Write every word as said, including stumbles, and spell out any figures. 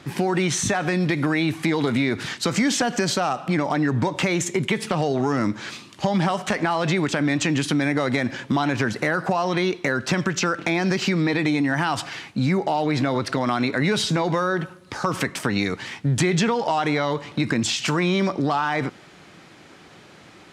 forty-seven degree field of view. So if you set this up, you know, on your bookcase, it gets the whole room. Home health technology, which I mentioned just a minute ago, again, monitors air quality, air temperature, and the humidity in your house. You always know what's going on. Are you a snowbird? Perfect for you. Digital audio, you can stream live